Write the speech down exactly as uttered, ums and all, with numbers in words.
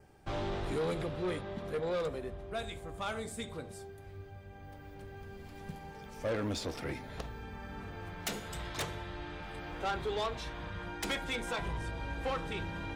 Fuel incomplete. Table elevated. Ready for firing sequence. Fire missile three. Time to launch. fifteen seconds. fourteen.